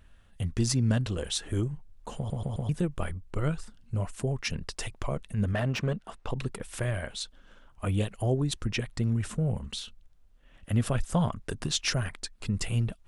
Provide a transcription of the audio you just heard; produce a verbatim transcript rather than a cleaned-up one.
and busy meddlers who call neither by birth nor fortune to take part in the management of public affairs are yet always projecting reforms. And if I thought that this tract contained